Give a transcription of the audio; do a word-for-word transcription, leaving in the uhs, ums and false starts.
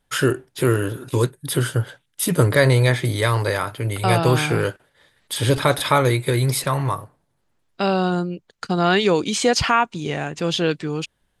是就是逻就是基本概念应该是一样的呀，就你应该都呃是，只是它插了一个音箱嘛。嗯，可能有一些差别，就是比如。